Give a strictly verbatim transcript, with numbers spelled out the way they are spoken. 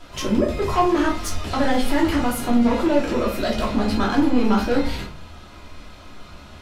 schon mitbekommen habt, aber da ich Ferncovers von Vocaloid oder vielleicht auch manchmal Anime mache,